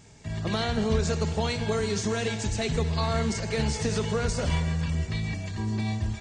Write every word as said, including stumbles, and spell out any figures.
A man who is at the point where he is ready to take up arms against his oppressor.